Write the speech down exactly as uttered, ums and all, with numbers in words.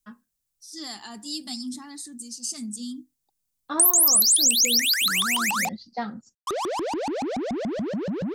是呃，第一本印刷的书籍是圣经。哦，圣经，哦，原来是这样子。